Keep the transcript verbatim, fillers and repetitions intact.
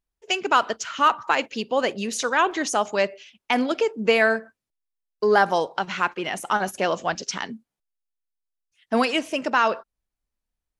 think about the top five people that you surround yourself with and look at their level of happiness on a scale of one to ten. I want you to think about